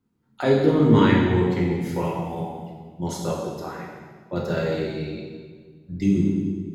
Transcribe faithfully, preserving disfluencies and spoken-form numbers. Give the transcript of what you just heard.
I don't mind working from home most of the time, but I do